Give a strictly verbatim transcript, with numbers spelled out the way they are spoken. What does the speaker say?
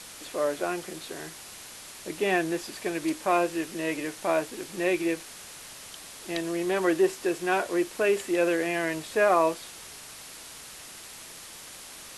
as far as I'm concerned. Again, this is going to be positive, negative, positive, negative. And remember, this does not replace the other Aron cells.